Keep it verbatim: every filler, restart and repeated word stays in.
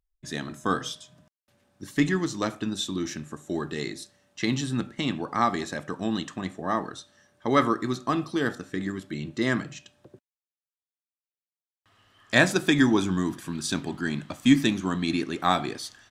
examine first. The figure was left in the solution for four days. Changes in the paint were obvious after only twenty-four hours. However, it was unclear if the figure was being damaged. As the figure was removed from the simple green, a few things were immediately obvious.